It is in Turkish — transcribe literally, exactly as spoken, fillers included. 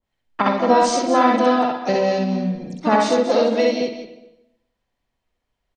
Arkadaşlıklarda, emm, karşılıklı özveri